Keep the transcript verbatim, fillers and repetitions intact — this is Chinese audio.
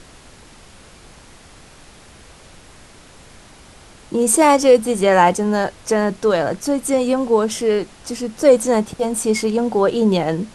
你现在这个季节来，真的真的对了。最近英国是，就是最近的天气是英国一年